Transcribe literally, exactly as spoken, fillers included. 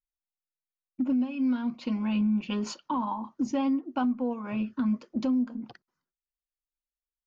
The main mountain ranges are Zen, Bambore and Dungan.